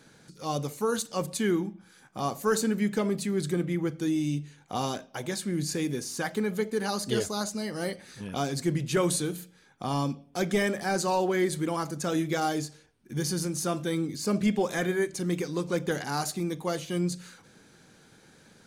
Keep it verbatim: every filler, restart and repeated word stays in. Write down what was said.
Uh, the first of two. Uh, first interview coming to you is going to be with the, uh, I guess we would say the second evicted house guest yeah. last night, right? Yeah. Uh, it's going to be Joseph. Um, again, as always, we don't have to tell you guys, this isn't something, some people edit it to make it look like they're asking the questions.